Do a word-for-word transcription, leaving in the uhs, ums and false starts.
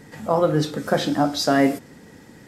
All of this percussion outside